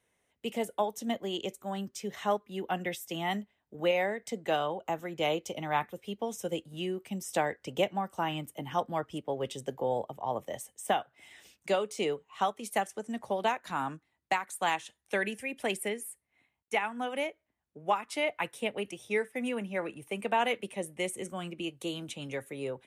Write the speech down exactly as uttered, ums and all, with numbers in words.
because ultimately it's going to help you understand where to go every day to interact with people so that you can start to get more clients and help more people, which is the goal of all of this. So go to healthystepswithnicole.com backslash 33 places, download it, watch it. I can't wait to hear from you and hear what you think about it, because this is going to be a game changer for you